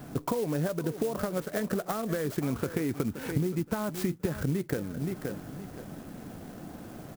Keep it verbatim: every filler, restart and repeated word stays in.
komen hebben de voorgangers enkele aanwijzingen gegeven. Meditatietechnieken.